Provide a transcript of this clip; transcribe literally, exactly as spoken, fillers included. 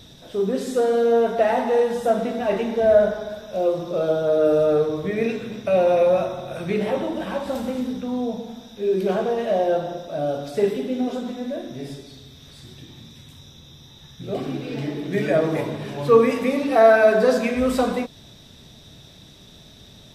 So this uh, tag is something I think uh, uh, uh, we will uh, we'll have to have something to. Uh, you have a, a, a safety pin or something like that? Yes. So we'll uh, okay. So we will uh, just give you something.